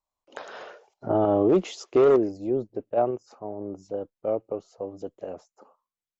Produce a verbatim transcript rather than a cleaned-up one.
Uh, which scale is used depends on the purpose of the test.